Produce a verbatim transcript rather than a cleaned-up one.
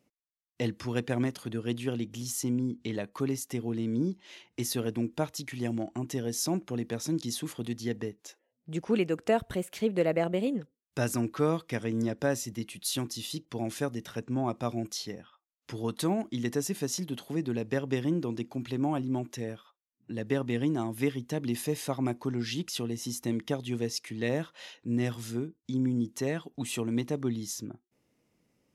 Elle pourrait permettre de réduire les glycémies et la cholestérolémie et serait donc particulièrement intéressante pour les personnes qui souffrent de diabète. Du coup, les docteurs prescrivent de la berbérine ? Pas encore, car il n'y a pas assez d'études scientifiques pour en faire des traitements à part entière. Pour autant, il est assez facile de trouver de la berbérine dans des compléments alimentaires. La berbérine a un véritable effet pharmacologique sur les systèmes cardiovasculaires, nerveux, immunitaires ou sur le métabolisme.